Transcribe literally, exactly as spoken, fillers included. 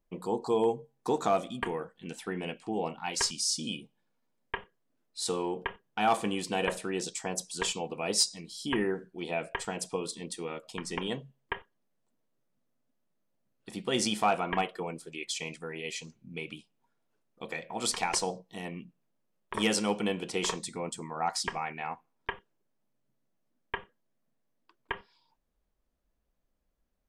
Golko, Golkov Igor in the three-minute pool on I C C. So I often use knight f three as a transpositional device, and here we have transposed into a King's Indian. If he plays e five, I might go in for the exchange variation, maybe. Okay, I'll just castle, and he has an open invitation to go into a Meraxi bind now.